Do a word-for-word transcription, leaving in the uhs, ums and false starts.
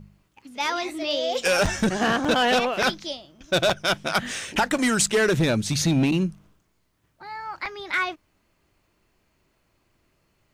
That was me. King. How come you were scared of him? Does he seem mean? Well, I mean, I've